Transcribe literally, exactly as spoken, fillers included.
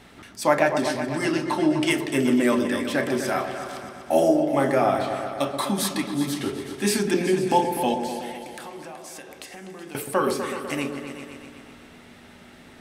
So I got this really cool gift in the mail today. Check this out. Oh my gosh, Acoustic Rooster. This is the new book, folks. It comes out September the first, and it